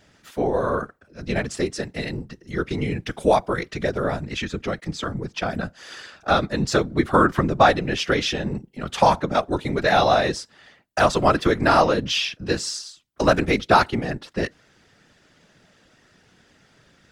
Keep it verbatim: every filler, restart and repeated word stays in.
for the United States and, and European Union to cooperate together on issues of joint concern with China. Um, and so we've heard from the Biden administration, you know, talk about working with allies. I also wanted to acknowledge this eleven page document that